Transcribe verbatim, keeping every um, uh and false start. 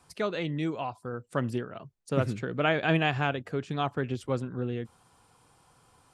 scaled a new offer from zero. So that's mm-hmm. true. But I, I mean, I had a coaching offer. It just wasn't really a